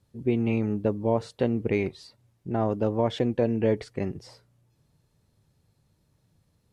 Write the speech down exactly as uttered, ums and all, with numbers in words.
Renamed the Boston Braves, now the Washington Redskins.